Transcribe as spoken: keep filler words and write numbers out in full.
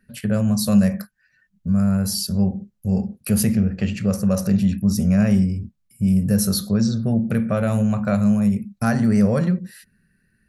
tirar uma soneca. Mas vou, vou, que eu sei que, que a gente gosta bastante de cozinhar e, e dessas coisas, vou preparar um macarrão aí, alho e óleo,